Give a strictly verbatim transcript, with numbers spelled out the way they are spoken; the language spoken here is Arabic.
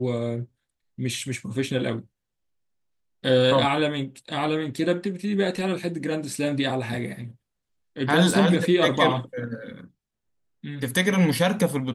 ومش مش بروفيشنال قوي. آه، اه. اعلى من اعلى من كده بتبتدي بقى تعلى لحد جراند سلام، دي اعلى حاجه يعني. الجراند هل سلام هل بيبقى فيه تفتكر اربعه. مم. تفتكر المشاركة في